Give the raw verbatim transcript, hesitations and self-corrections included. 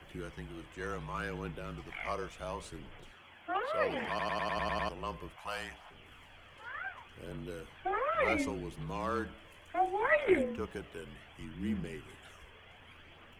to, I think it was Jeremiah, went down to the potter's house and saw the, pot, the lump of clay, and the uh, vessel was marred. He took it and he remade it.